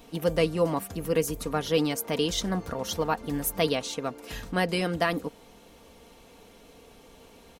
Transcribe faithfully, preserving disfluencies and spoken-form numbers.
и водоемов и выразить уважение старейшинам прошлого и настоящего. Мы отдаем дань